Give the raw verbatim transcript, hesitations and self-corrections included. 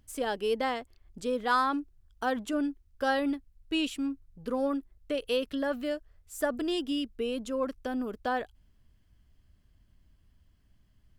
दस्सेआ गेदा ऐ जे राम, अर्जुन, कर्ण, भीश्म, द्रोण ते एकलव्य सभनें गी बेजोड़ धनुर्धर